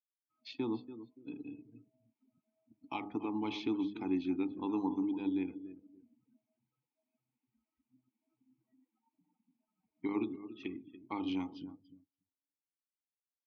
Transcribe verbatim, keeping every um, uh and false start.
Başlayalım. Ee, arkadan başlayalım kaleciden. Adım adım ilerleyelim. Gördük şey, Arjantin.